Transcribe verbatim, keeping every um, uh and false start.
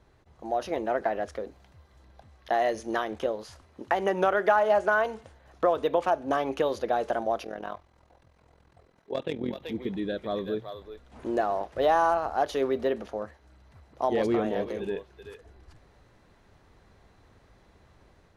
I'm watching another guy that's good. That has nine kills. And another guy has nine? Bro, they both have nine kills, the guys that I'm watching right now. Well, I think we, well, I think we, we could do that probably. Do that, probably. No. Yeah, actually, we did it before. Almost yeah, we nine, almost did it. Did it.